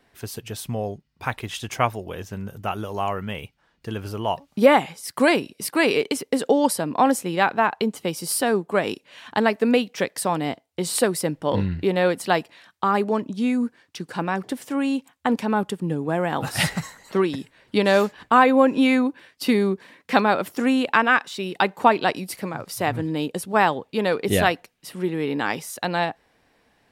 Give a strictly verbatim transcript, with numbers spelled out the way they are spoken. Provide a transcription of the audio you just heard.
for such a small package to travel with, and that little R M E delivers a lot. Yeah, it's great. It's great. It's it's awesome. Honestly, that, that interface is so great. And like the matrix on it is so simple. Mm. You know, it's like, I want you to come out of three and come out of nowhere else. Three. You know, I want you to come out of three, and actually I'd quite like you to come out of seven mm. and eight as well. You know, it's yeah. like, it's really, really nice. And I,